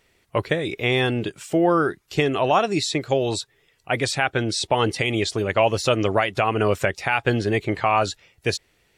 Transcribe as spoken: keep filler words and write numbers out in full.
Okay, and for, can a lot of these sinkholes, I guess, happen spontaneously, like all of a sudden the right domino effect happens and it can cause this